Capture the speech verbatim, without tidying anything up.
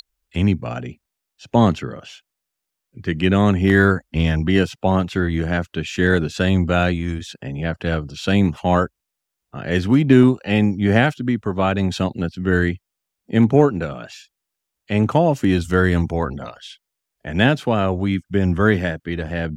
anybody, sponsor us. To get on here and be a sponsor, you have to share the same values and you have to have the same heart uh, as we do. And you have to be providing something that's very important to us. And coffee is very important to us. And that's why we've been very happy to have